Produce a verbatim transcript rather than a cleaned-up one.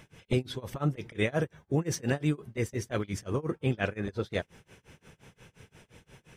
en su afán de crear un escenario desestabilizador en las redes sociales.